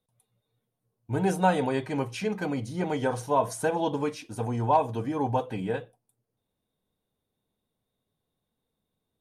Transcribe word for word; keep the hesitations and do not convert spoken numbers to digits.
Ми не знаємо, якими вчинками й діями Ярослав Всеволодович завоював довіру Батия